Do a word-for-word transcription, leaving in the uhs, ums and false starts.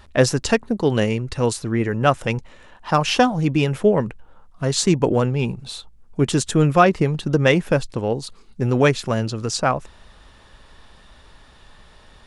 As the technical name tells the reader nothing, how shall he be informed? I see but one means, which is to invite him to the May festivals in the wastelands of the South.